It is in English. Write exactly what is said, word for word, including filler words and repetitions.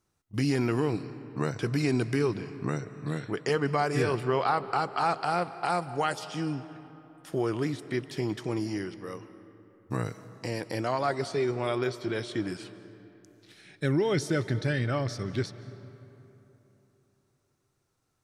be in the room, right. to be in the building, right, right. with everybody yeah. else, bro. I've, I've, I've, I've watched you for at least fifteen, twenty years, bro. Right. And and all I can say is when I listen to that shit is. And Roy's self-contained also, just